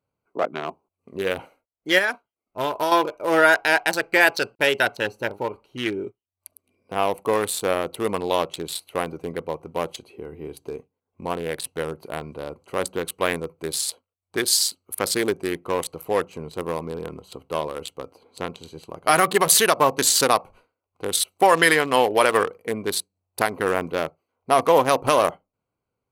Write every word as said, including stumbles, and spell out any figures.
right now. Yeah. Yeah. Or or, or uh, as a gadget beta tester for Q. Now, of course, uh, Truman Lodge is trying to think about the budget here. He is the money expert and uh, tries to explain that this this facility cost a fortune, several millions of dollars. But Sanchez is like, I don't give a shit about this setup. There's four million or whatever in this tanker, and uh, now go help Heller.